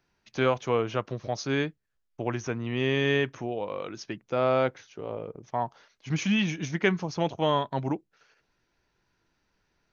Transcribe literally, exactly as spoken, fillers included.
Acteurs, tu vois, Japon-français, pour les animés, pour euh, le spectacle, tu vois. Enfin, je me suis dit, je je vais quand même forcément trouver un, un boulot.